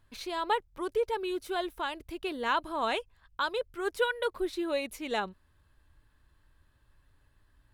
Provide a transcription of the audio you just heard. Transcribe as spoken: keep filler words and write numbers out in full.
মাসে আমার প্রতিটা মিউচুয়াল ফাণ্ড থেকে লাভ হওয়ায় আমি প্রচণ্ড খুশি হয়েছিলাম।